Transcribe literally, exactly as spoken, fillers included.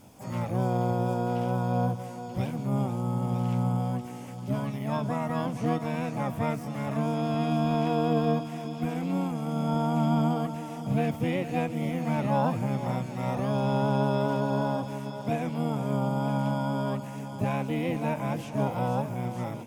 رفیقنی راه من نرو بمون دلیل عشق و آه من